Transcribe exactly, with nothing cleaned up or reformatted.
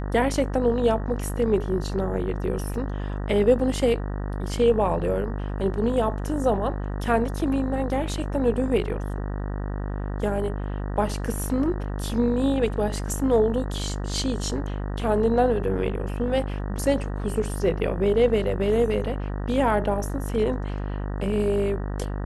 gerçekten onu yapmak istemediğin için hayır diyorsun. Eee, ve bunu şey şeye bağlıyorum. Hani bunu yaptığın zaman kendi kimliğinden gerçekten ödün veriyorsun. Yani başkasının kimliği ve başkasının olduğu kişi için kendinden ödün veriyorsun ve bu seni çok huzursuz ediyor. Vere vere vere vere bir yerde aslında senin eee,